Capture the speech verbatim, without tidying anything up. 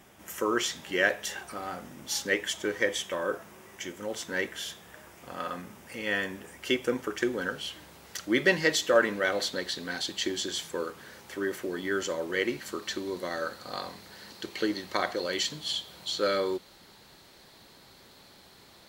first get um, snakes to Head Start, juvenile snakes, um, and keep them for two winters. We've been head starting rattlesnakes in Massachusetts for three or four years already for two of our um, depleted populations. So